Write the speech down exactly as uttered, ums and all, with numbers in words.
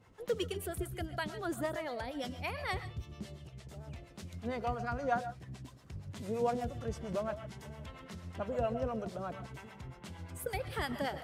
Untuk bikin sosis kentang mozzarella yang enak. Nih kalau misalkan lihat, di luarnya tuh crispy banget, tapi dalamnya lembut banget. Snack Hunter.